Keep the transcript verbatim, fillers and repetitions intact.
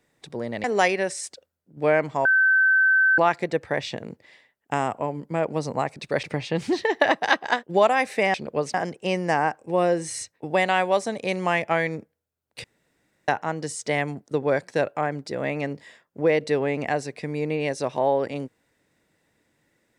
in any. My latest wormhole, like a depression, uh, or it wasn't like a depression. What I found was, and in that was when I wasn't in my own, understand the work that I'm doing and we're doing as a community as a whole in